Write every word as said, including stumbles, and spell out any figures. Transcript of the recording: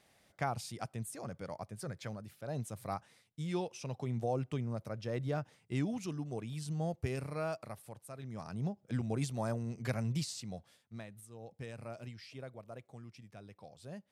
Carsi, attenzione però, attenzione, c'è una differenza fra io sono coinvolto in una tragedia e uso l'umorismo per rafforzare il mio animo. L'umorismo è un grandissimo mezzo per riuscire a guardare con lucidità le cose,